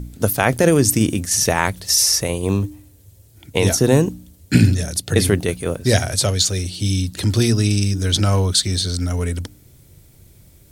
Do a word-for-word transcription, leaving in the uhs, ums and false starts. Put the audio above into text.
the fact that it was the exact same incident yeah, yeah it's pretty, is ridiculous. Yeah, it's obviously he completely, there's no excuses, nobody to